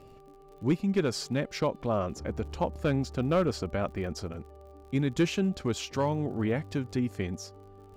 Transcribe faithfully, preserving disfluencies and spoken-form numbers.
We can get a snapshot glance at the top things to notice about the incident. In addition to a strong reactive defense,